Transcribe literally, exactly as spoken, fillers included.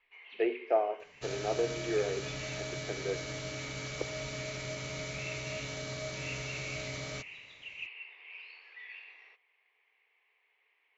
They thought that another meteorite had descended.